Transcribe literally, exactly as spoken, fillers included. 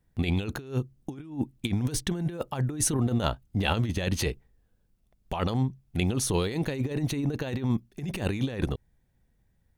നിങ്ങൾക്ക് ഒരു investment adviser ഉണ്ടെന്നാ ഞാൻ വിചാരിച്ചേ. പണം നിങ്ങൾ സ്വയം കൈകാര്യം ചെയ്യുന്ന കാര്യം എനിക്കറിയില്ലായിരുന്നു.